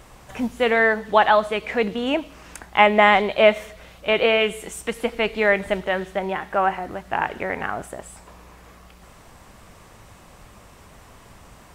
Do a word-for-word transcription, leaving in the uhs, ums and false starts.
consider what else it could be. And then if it is specific urine symptoms, then yeah, go ahead with that urinalysis.